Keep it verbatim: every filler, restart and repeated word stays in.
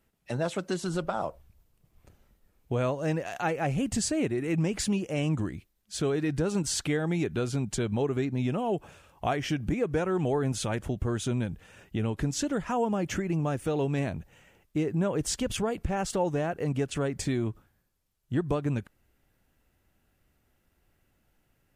And that's what this is about. Well, and I, I hate to say it, it, it makes me angry. So it, it doesn't scare me. It doesn't uh, motivate me. You know, I should be a better, more insightful person and, you know, consider how am I treating my fellow man. It, no, it skips right past all that and gets right to, you're bugging the